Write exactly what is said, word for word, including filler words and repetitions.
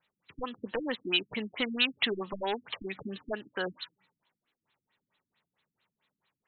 responsibility continues to evolve through consensus.